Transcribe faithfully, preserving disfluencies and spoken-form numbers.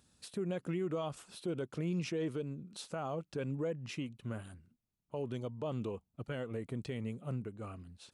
To Nekhlyudov stood a clean-shaven, stout, and red-cheeked man, holding a bundle apparently containing undergarments.